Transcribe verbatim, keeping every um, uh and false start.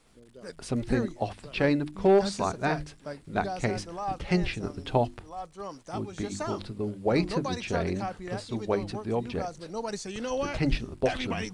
something off the chain, of course, like that. In that case, the tension at the top would be equal to the weight of the chain plus the weight of the object. The tension at the bottom